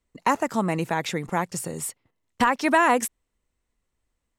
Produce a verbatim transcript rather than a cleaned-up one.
ethical manufacturing practices. Pack your bags